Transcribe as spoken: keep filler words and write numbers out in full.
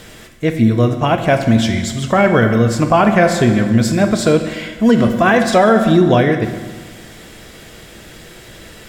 If you love the podcast, make sure you subscribe wherever you listen to podcasts so you never miss an episode, and leave a five-star review while you're there.